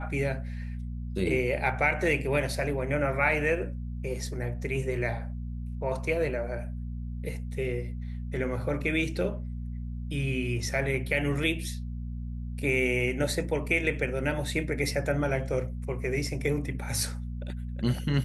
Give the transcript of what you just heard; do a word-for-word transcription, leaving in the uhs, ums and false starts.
rápida. Sí. Eh, aparte de que, bueno, sale Winona Ryder, es una actriz de la hostia, de, la, este, de lo mejor que he visto. Y sale Keanu Reeves, que no sé por qué le perdonamos siempre que sea tan mal actor, porque dicen que es un tipazo.